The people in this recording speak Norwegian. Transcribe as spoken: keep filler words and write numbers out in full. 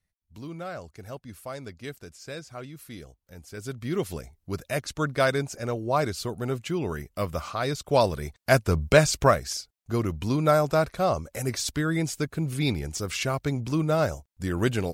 Blue Nile can help you find the gift that says how you feel and says it beautifully, with expert guidance and a wide assortment of jewelry of the highest quality at the best price. Go to Blue Nile dot com and experience the convenience of shopping Blue Nile, the original